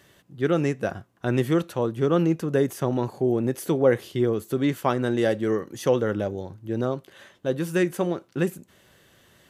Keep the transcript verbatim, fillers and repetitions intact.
You don't need that. And if you're tall, you don't need to date someone who needs to wear heels to be finally at your shoulder level, you know? Like, just date someone, let's,